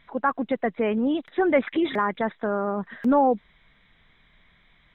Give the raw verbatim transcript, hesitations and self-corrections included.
discuta cu cetățenii. Sunt deschiși la această nouă